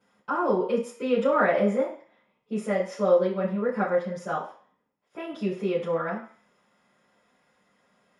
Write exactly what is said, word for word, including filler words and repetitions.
Oh, it's Theodora, is it?" he said slowly when he recovered himself. "Thank you, Theodora."